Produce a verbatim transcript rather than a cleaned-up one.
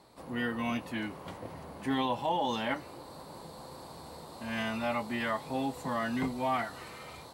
we are going to drill a hole there, and that'll be our hole for our new wire.